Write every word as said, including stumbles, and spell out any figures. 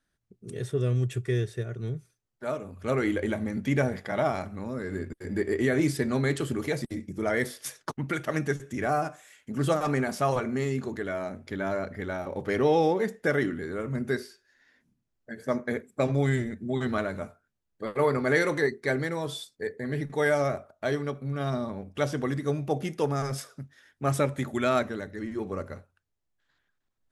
Eso da mucho que desear, ¿no? Claro, claro, y, la- y las mentiras descaradas, ¿no? De- de- de- de- ella dice, no me he hecho cirugías y, y tú la ves completamente estirada, incluso ha amenazado al médico que la, que la, que la operó, es terrible, realmente es, está, está muy, muy mal acá. Pero bueno, me alegro que, que al menos eh, en México haya, hay una, una clase política un poquito más, más articulada que la que vivo por acá.